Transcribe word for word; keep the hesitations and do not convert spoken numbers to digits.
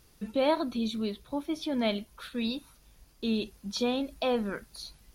Le père des joueuses professionnelles Chris est Jane Evert.